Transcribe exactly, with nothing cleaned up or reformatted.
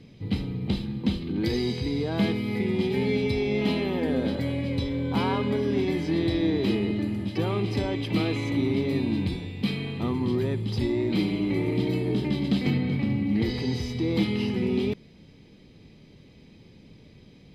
Lately I fear I'm a lizard. Don't touch my skin. I'm reptilian. You can stay clear.